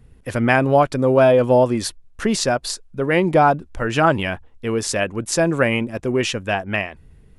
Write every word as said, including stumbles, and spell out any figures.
If a man walked in the way of all these precepts, the rain god Parjanya, it was said, would send rain at the wish of that man.